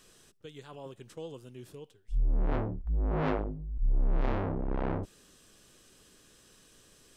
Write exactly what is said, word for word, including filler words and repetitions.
But you have all the control of the new filters.